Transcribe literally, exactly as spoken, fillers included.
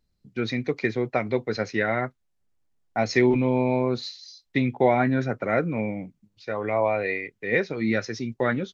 Yo siento que eso tanto pues hacía hace unos cinco años atrás no se hablaba de, de eso y hace cinco años